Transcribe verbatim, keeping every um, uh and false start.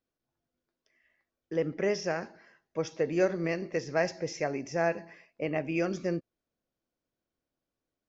L'empresa posteriorment es va especialitzar en avions d'entrenament.